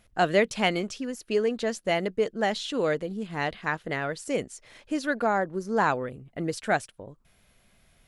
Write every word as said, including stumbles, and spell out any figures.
Of their tenant he was feeling just then a bit less sure than he had half an hour since. His regard was lowering and mistrustful.